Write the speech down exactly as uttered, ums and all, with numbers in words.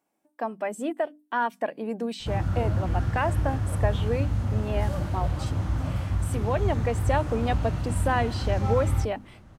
Композитор, автор и ведущая этого подкаста «Скажи, не молчи». Сегодня в гостях у меня потрясающая гостья